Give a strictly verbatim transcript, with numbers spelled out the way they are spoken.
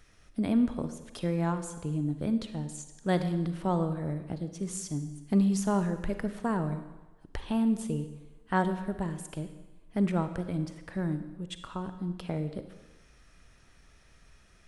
An impulse of curiosity and of interest led him to follow her at a distance, and he saw her pick a flower, a pansy, out of her basket and drop it into the current, which caught and carried it.